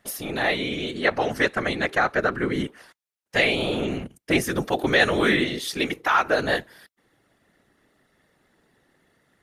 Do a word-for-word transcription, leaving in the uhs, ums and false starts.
assim, né? E, e é bom ver também, né, que a P W I tem, tem sido um pouco menos limitada, né?